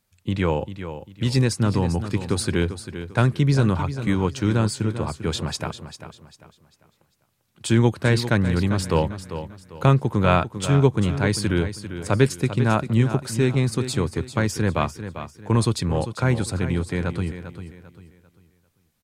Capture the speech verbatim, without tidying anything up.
医療、ビジネスなどを目的とする短期ビザの発給を中断すると発表しました。中国大使館によりますと、韓国が中国に対する差別的な入国制限措置を撤廃すれば、この措置も解除される予定だという。